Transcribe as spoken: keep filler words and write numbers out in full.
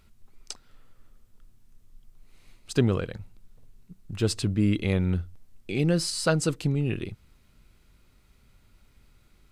stimulating, just to be in in a sense of community.